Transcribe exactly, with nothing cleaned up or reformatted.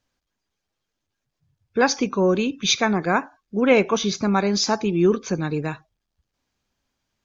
Plastiko hori pixkanaka gure ekosistemaren zati bihurtzen ari da.